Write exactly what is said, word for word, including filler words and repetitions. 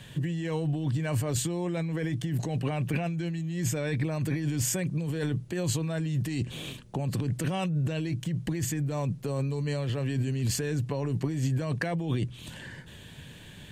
Puis hier au Burkina Faso, la nouvelle équipe comprend trente-deux ministres avec l'entrée de cinq nouvelles personnalités contre trente dans l'équipe précédente nommée en janvier deux mille seize par le président Kaboré.